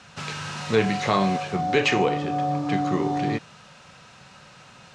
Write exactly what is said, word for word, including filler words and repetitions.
They become habituated to cruelty.